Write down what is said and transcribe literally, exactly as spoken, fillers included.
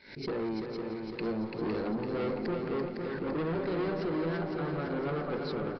Si consideramos esto, lo primero que haría sería amarrar a la persona.